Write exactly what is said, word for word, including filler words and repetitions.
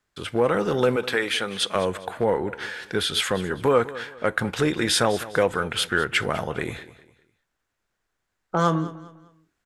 What are the limitations of, quote, this is from your book, a completely self-governed spirituality? Um,